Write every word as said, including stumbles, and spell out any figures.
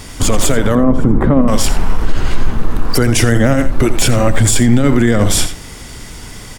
So I'd say there are some cars venturing out, but uh, I can see nobody else.